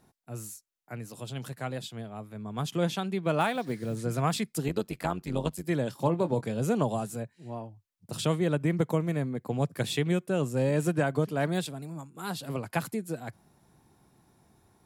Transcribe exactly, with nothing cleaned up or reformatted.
אז אני זוכר שאני מחכה לי השמירה, וממש לא ישנתי בלילה בגלל זה, זה ממש הטריד אותי, קמתי, לא רציתי לאכול בבוקר, איזה נורא זה. וואו. תחשוב ילדים בכל מיני מקומות קשים יותר, זה איזה דאגות להם יש, ואני ממש, אבל לקחתי את זה,